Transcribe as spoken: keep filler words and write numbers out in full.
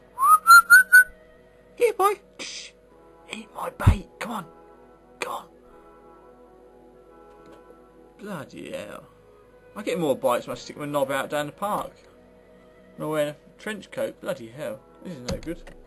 Here, boy. Shh. Eat my bait. Come on. Come on. Bloody hell. I get more bites when I stick my knob out down the park. I'm wearing a trench coat. Bloody hell. This is no good.